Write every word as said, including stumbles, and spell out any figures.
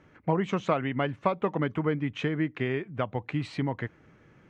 Maurizio Salvi, ma il fatto, come tu ben dicevi, che da pochissimo che